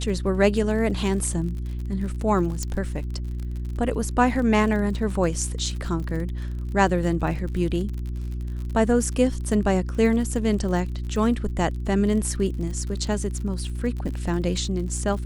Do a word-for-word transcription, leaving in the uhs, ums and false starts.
features were regular and handsome, and her form was perfect, but it was by her manner and her voice that she conquered, rather than by her beauty. By those gifts and by a clearness of intellect, joined with that feminine sweetness which has its most frequent foundation in self